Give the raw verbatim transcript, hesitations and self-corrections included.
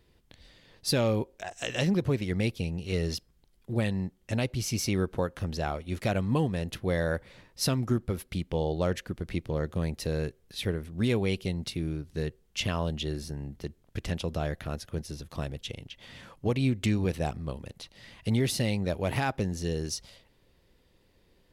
So I think the point that you're making is when an I P C C report comes out, you've got a moment where some group of people, large group of people, are going to sort of reawaken to the challenges and the potential dire consequences of climate change. What do you do with that moment? And you're saying that what happens is